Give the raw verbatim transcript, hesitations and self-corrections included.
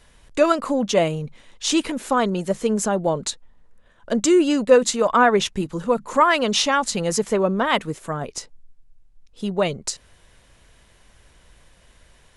Go and call Jane. She can find me the things I want. And do you go to your Irish people who are crying and shouting as if they were mad with fright." He went.